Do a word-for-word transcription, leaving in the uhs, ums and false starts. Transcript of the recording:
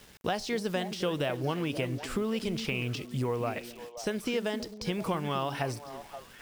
Last year's event showed that one weekend truly can change your life. Since the event, Tim Cornwell has